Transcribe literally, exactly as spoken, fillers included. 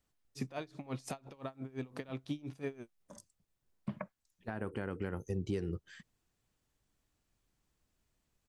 y tal, es como el salto grande de lo que era el quince. De... Claro, claro, claro, entiendo.